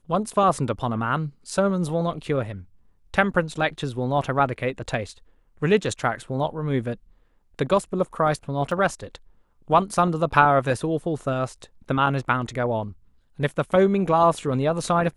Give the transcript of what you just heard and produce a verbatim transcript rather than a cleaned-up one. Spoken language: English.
Once fastened upon a man, sermons will not cure him. Temperance lectures will not eradicate the taste. Religious tracts will not remove it. The gospel of Christ will not arrest it. Once under the power of this awful thirst, the man is bound to go on. And if the foaming glass are on the other side of